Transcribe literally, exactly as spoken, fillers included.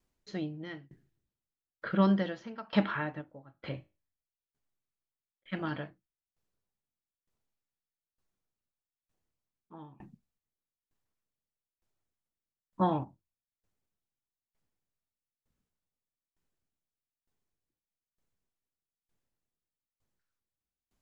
수 있는 그런 데를 생각해 봐야 될 것 같아. 테마를. 어, 어,